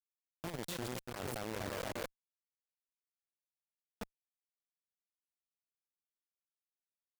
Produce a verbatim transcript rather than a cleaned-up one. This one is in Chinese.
那个其实是蛮烦人的。